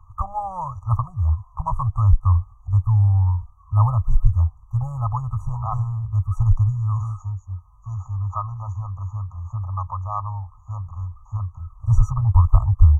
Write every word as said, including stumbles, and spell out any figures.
¿Cómo la familia, cómo afrontó esto de tu labor artística? ¿Tienes el apoyo tú siempre ah, de tus seres queridos? Sí, sí, sí, sí, sí, mi familia siempre, siempre, siempre me ha apoyado, siempre, siempre. Eso es súper importante.